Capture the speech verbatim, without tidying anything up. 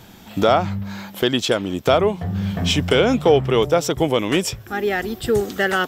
Da? Felicia Militaru și pe încă o preoteasă, cum vă numiți? Maria Riciu, de la